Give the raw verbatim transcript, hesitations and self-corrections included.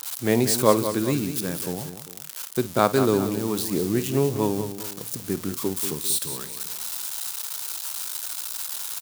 Many scholars believe, therefore, that Babylonia was the original home of the biblical flood story.